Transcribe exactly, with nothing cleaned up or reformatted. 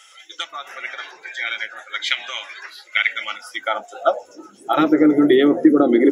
యుద్ధ ప్రాతిపదికన పూర్తి చేయాలనేటువంటి లక్ష్యంతో కార్యక్రమానికి శ్రీకారం చుట్టాం. అర్హత కలిగి ఏ వ్యక్తి కూడా మిగిలి